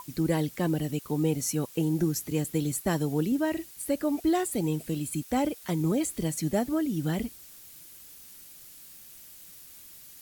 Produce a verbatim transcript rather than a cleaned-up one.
Cultural Cámara de Comercio e Industrias del Estado Bolívar se complacen en felicitar a nuestra ciudad Bolívar